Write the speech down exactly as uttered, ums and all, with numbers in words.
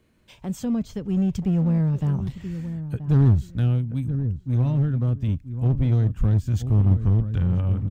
and so much that we need to be aware of, Al. Uh, there is. Now, we, we've all heard about the opioid crisis, quote unquote. Uh,